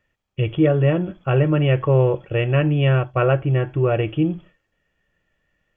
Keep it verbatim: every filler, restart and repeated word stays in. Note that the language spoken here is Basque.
Ekialdean Alemaniako Renania-Palatinatuarekin